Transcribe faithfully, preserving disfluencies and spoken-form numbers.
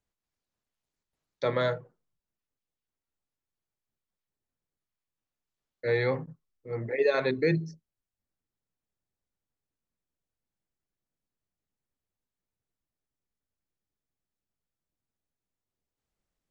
تمام. ايوه. بعيد عن البيت.